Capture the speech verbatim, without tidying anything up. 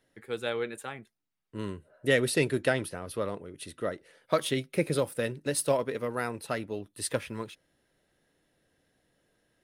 because they were entertained. Mm. Yeah, we're seeing good games now as well, aren't we? Which is great. Hutchie, kick us off then. Let's start a bit of a round table discussion amongst